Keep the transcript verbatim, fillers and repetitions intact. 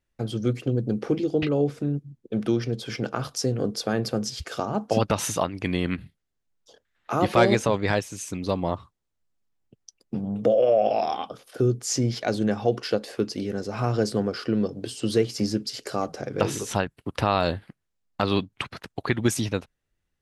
Also wirklich nur mit einem Pulli rumlaufen, im Durchschnitt zwischen achtzehn und zweiundzwanzig Oh, Grad. das ist angenehm. Die Frage Aber, ist aber, wie heiß ist es im Sommer? boah, vierzig, also in der Hauptstadt vierzig, in der Sahara ist nochmal schlimmer, bis zu sechzig, siebzig Grad Das teilweise. ist halt brutal. Also, du, okay, du bist nicht in der